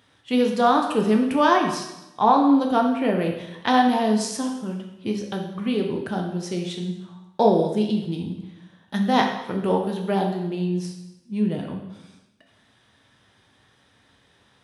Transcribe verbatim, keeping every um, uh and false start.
She has danced with him twice, on the contrary, and has suffered his agreeable conversation all the evening, and that from Dorcas Brandon means, you know.